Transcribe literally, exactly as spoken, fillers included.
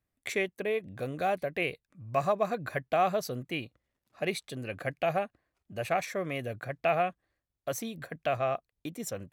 क्षेत्रे गङ्गातटे बहवः घट्टाः सन्ति हरिश्चन्द्रघट्टः दशाश्वमेधघट्टः असीघट्टः इति सन्ति